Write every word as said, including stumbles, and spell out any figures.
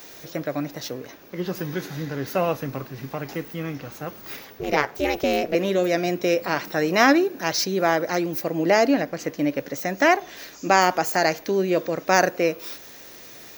Por ejemplo, con esta lluvia. Aquellas empresas interesadas en participar, ¿qué tienen que hacer? Mira, tienen que venir obviamente hasta DINAVI, allí va, hay un formulario en el cual se tiene que presentar, va a pasar a estudio por parte